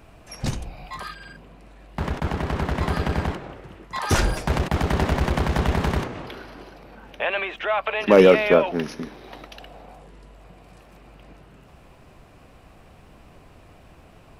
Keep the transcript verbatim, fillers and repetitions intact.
Enemies dropping into the A O.